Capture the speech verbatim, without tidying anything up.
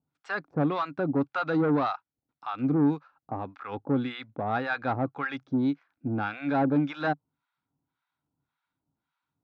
ಹೆಚ್ಚಾಗ್ ಚಲೋ ಅಂತ ಗೊತ್ತದ ಯವ್ವ. ಅಂದ್ರೂ ಆ ಬ್ರೋಕೋಲಿ ಬಾಯಾಗ ಹಾಕೊಳ್ಳಿಕ್ಕಿ ನಂಗಾಗಂಗಿಲ್ಲ.